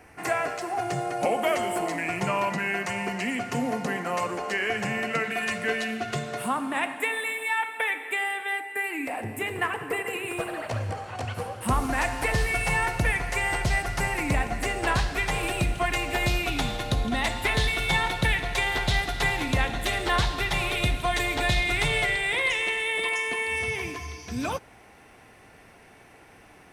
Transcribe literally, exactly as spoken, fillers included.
हो गल सुनी ना मेरी नी तू बिना रुके ही लड़ी गई। हाँ मैं चलिया पेके वे तेरी अज नागनी, हाँ मैं चलिया पेके वे तेरी अज नागनी पड़ी गई। मैं चलिया पेके वे तेरी अज नागनी पड़ी गई। लो